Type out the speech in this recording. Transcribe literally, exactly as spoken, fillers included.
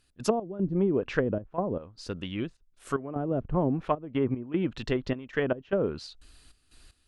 "It's all one to me what trade I follow," said the youth, "for when I left home, father gave me leave to take to any trade I chose."